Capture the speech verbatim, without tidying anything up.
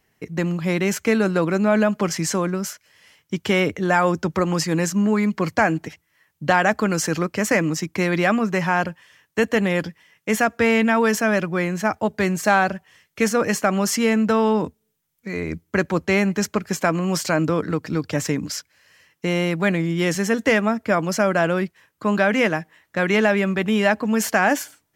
de mujeres que los logros no hablan por sí solos y que la autopromoción es muy importante, dar a conocer lo que hacemos y que deberíamos dejar de tener esa pena o esa vergüenza o pensar que eso estamos siendo eh, prepotentes porque estamos mostrando lo, lo que hacemos. Eh, bueno, y ese es el tema que vamos a hablar hoy con Gabriela. Gabriela, bienvenida, ¿cómo estás?